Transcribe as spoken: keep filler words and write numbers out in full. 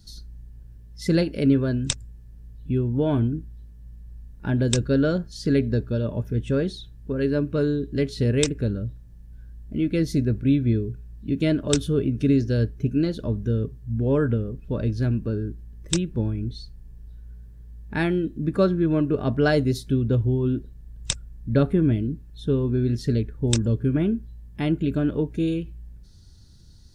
Select anyone you want. Under the color, select the color of your choice. For example, let's say red color, and you can see the preview. You can also increase the thickness of the border, for example three points. And because we want to apply this to the whole document, so we will select whole document and click on OK.